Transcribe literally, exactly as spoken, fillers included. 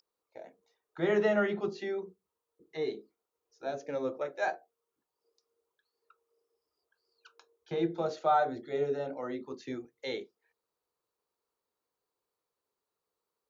Okay, greater than or equal to eight. So that's going to look like that. K plus five is greater than or equal to eight.